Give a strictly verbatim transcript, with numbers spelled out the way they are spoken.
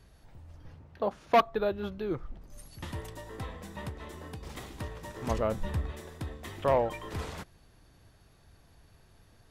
The fuck did I just do? Oh my god. Bro.